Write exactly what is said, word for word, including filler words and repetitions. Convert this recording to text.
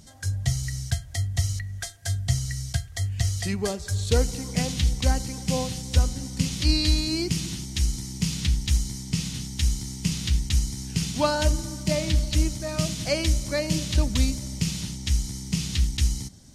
She was searching and scratching for something to eat. One day she found eight grains of wheat.